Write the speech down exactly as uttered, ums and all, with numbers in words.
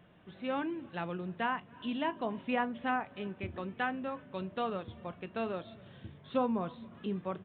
la voluntad y la confianza en que contando con todos, porque todos somos importantes,